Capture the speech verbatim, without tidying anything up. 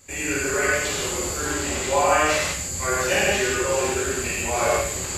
Either direction, so it's thirty feet wide, or ten.